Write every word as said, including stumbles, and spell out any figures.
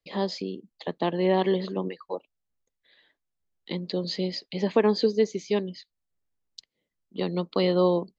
hijas y tratar de darles lo mejor. Entonces, esas fueron sus decisiones. Yo no puedo